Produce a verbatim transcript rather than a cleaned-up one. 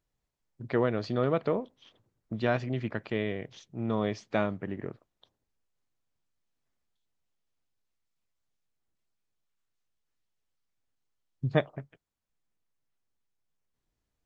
Que bueno, si no me mató, ya significa que no es tan peligroso.